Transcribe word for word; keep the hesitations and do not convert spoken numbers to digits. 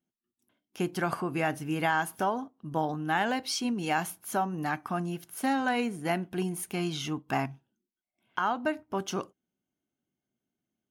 Keď trochu viac vyrástol, bol najlepším jazdcom na koni v celej zemplínskej župe. Albert počul